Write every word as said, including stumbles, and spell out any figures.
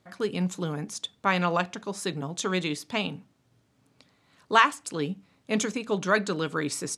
directly influenced by an electrical signal to reduce pain. Lastly, intrathecal drug delivery systems